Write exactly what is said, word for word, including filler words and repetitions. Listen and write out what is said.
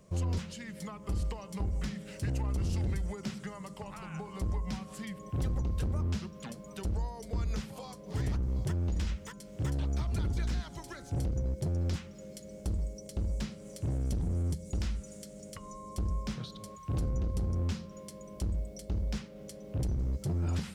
Told Chief not to start no beef. He tried to shoot me with his gun. I caught the bullet with my teeth. The, the, the wrong one to fuck with. I'm not your average. Crystal.